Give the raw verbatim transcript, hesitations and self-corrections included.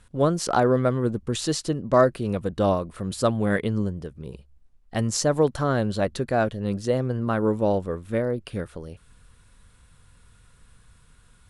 Once I remember the persistent barking of a dog from somewhere inland of me, and several times I took out and examined my revolver very carefully.